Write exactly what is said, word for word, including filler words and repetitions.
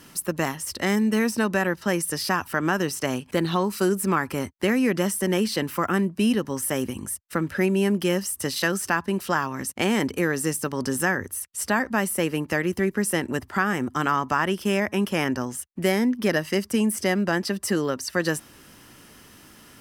is the best, and there's no better place to shop for Mother's Day than Whole Foods Market. They're your destination for unbeatable savings, from premium gifts to show-stopping flowers and irresistible desserts. Start by saving thirty-three percent with Prime on all body care and candles. Then get a fifteen-stem bunch of tulips for just